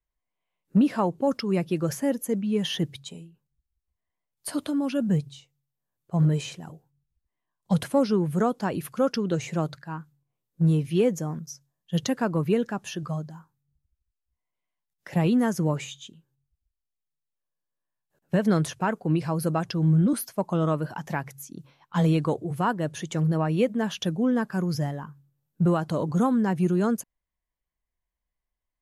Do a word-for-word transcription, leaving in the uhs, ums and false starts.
Michał poczuł, jak jego serce bije szybciej. Co to może być? Pomyślał. Otworzył wrota i wkroczył do środka, nie wiedząc, że czeka go wielka przygoda. Kraina złości. Wewnątrz parku Michał zobaczył mnóstwo kolorowych atrakcji, ale jego uwagę przyciągnęła jedna szczególna karuzela. Była to ogromna, wirująca